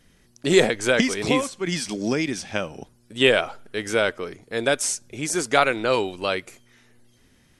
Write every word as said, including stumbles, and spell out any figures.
Yeah, exactly. He's and close, he's, but he's late as hell. Yeah, exactly. And that's he's just got to know, like,